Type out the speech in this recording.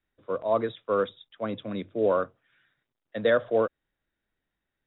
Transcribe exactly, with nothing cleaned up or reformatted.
for August first, twenty twenty-four, and therefore